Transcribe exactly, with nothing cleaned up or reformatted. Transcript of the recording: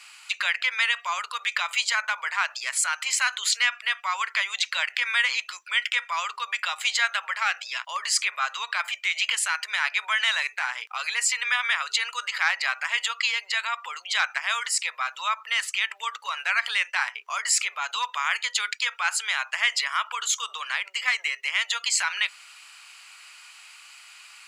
करके मेरे पावर को भी काफी ज्यादा बढ़ा दिया। साथ ही साथ उसने अपने पावर का यूज करके मेरे इक्विपमेंट के पावर को भी काफी ज्यादा बढ़ा दिया और इसके बाद वो काफी तेजी के साथ में आगे बढ़ने लगता है। अगले सीन में हमें हाउचेन को दिखाया जाता है जो कि एक जगह पर रुक जाता है और इसके बाद वो अपने स्केट बोर्ड को अंदर रख लेता है और इसके बाद वो पहाड़ के चोटी के पास में आता है जहाँ पर उसको दो नाइट दिखाई देते हैं जो कि सामने